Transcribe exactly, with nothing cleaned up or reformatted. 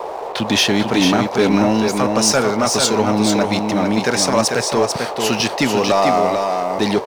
Tu dicevi prima, per non far passare Renato solo come una vittima, mi interessava l'aspetto soggettivo la, degli operatori